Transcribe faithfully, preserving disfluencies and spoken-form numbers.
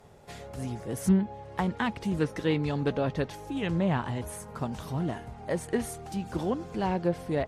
Sie wissen, ein aktives Gremium bedeutet viel mehr als Kontrolle. Es ist die Grundlage für